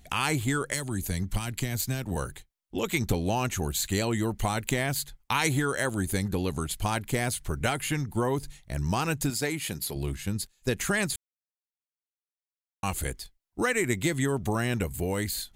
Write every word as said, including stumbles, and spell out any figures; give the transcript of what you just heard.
I Hear Everything Podcast Network. Looking to launch or scale your podcast? I Hear Everything delivers podcast production, growth, and monetization solutions that transform profit. Ready to give your brand a voice?